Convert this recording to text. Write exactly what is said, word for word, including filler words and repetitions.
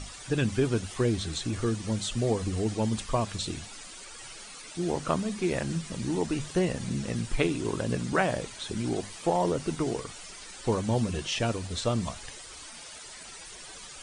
Then in vivid phrases he heard once more the old woman's prophecy. "You will come again, and you will be thin and pale and in rags, and you will fall at the door." For a moment it shadowed the sunlight.